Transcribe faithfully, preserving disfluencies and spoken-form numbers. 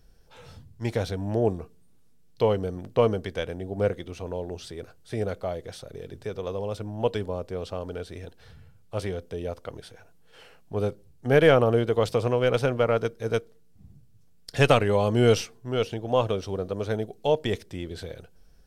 mikä se mun toimen, toimenpiteiden niin kuin merkitys on ollut siinä, siinä kaikessa. Eli, eli tietyllä tavalla se motivaation saaminen siihen asioiden jatkamiseen. Mutta media-analyytikoista sanon vielä sen verran, että, että, että he tarjoaa myös, myös niin kuin mahdollisuuden tämmöiseen niin kuin objektiiviseen